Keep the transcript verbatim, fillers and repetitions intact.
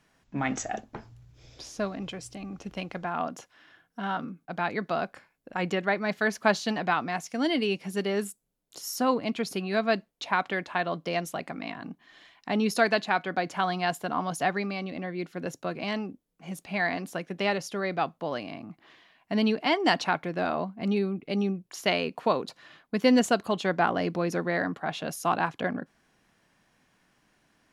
mindset. So interesting to think about, um, about your book. I did write my first question about masculinity because it is so interesting. You have a chapter titled Dance Like a Man. And you start that chapter by telling us that almost every man you interviewed for this book and his parents, like that they had a story about bullying. And then you end that chapter though, and you and you say, quote, within the subculture of ballet, boys are rare and precious, sought after and